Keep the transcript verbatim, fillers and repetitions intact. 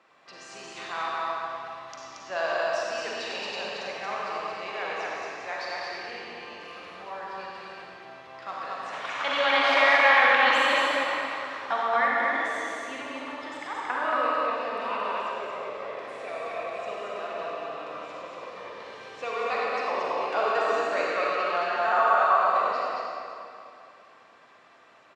to see how the speed of change of technology and data is actually actually needed for more human competence. And you want to share about our basis award for this beautiful one just got? Oh, so silver medal. So Rebecca told me, oh, this is a great book.